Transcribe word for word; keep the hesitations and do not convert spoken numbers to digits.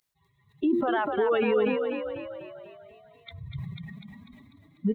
E para apoio de